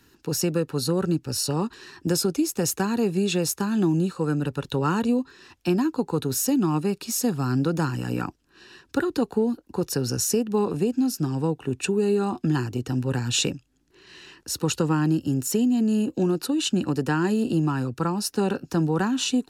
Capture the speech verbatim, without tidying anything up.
Posebej pozorni pa so, da so tiste stare viže stalno v njihovem repertoarju, enako kot vse nove, ki se vanj dodajajo. Prav tako, kot se v zasedbo vedno znova vključujejo mladi tamburaši. Spoštovani in cenjeni, v nocojšnji oddaji imajo prostor tamburaši